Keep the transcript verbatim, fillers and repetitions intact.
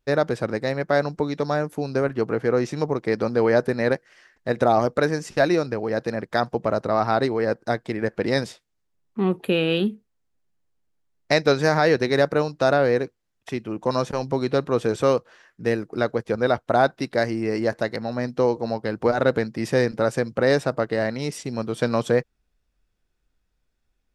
a pesar de que a mí me pagan un poquito más en Fundeber, yo prefiero Ísimo porque es donde voy a tener el trabajo es presencial y donde voy a tener campo para trabajar y voy a adquirir experiencia. Ok. Entonces, ajá, yo te quería preguntar a ver si tú conoces un poquito el proceso de la cuestión de las prácticas y, de- y hasta qué momento como que él puede arrepentirse de entrar a esa empresa para que haga Ísimo. Entonces, no sé.